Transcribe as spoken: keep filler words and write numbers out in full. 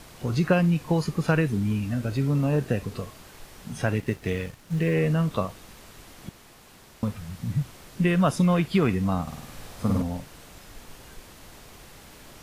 こう時間に拘束されずに、なんか自分のやりたいことされてて、で、なんか、で、まあその勢いで、まあ、その、